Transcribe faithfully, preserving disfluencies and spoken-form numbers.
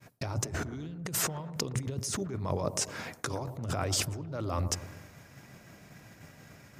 Er hatte Höhlen geformt und wieder zugemauert. Grottenreich Wunderland.